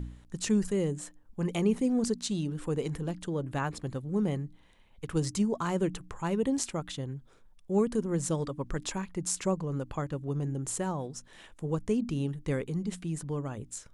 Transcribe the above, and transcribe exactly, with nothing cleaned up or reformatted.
The truth is, when anything was achieved for the intellectual advancement of women, it was due either to private instruction or to the result of a protracted struggle on the part of women themselves for what they deemed their indefeasible rights.